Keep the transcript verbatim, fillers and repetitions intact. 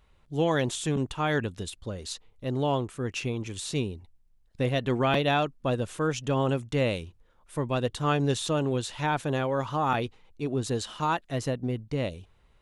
Lawrence soon tired of this place and longed for a change of scene. They had to ride out by the first dawn of day, for by the time the sun was half an hour high, it was as hot as at midday.